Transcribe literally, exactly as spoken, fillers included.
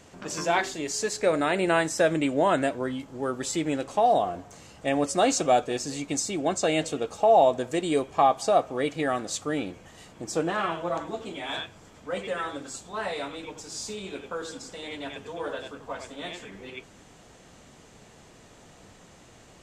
This is actually a Cisco ninety-nine seventy-one that we're, we're receiving the call on. And what's nice about this is you can see once I answer the call, the video pops up right here on the screen. And so now what I'm looking at, right there on the display, I'm able to see the person standing at the door that's requesting entry. They,